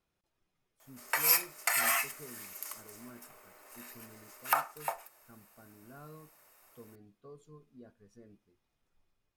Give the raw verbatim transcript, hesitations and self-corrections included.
Sus flores son pequeñas, aromáticas y con un canto campanulado, tomentoso y acrescente.